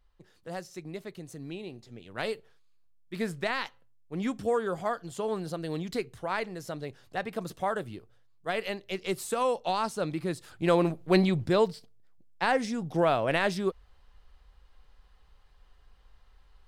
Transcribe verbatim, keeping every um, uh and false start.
that has significance and meaning to me, right? Because that, when you pour your heart and soul into something, when you take pride into something, that becomes part of you, right? And it, it's so awesome because, you know, when, when you build, as you grow and as you